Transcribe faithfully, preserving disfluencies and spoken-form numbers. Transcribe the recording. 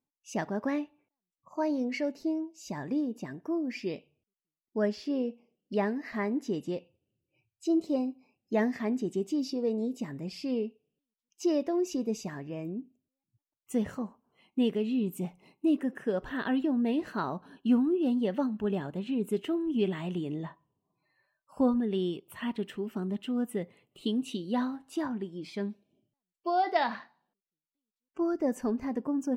小乖乖，欢迎收听小丽讲故事。我是杨涵姐姐。今天杨涵姐姐继续为你讲的是借东西的小人。最后那个日子，那个可怕而又美好，永远也忘不了的日子终于来临了。霍姆里擦着厨房的桌子，挺起腰叫了一声：波德！波德从他的工作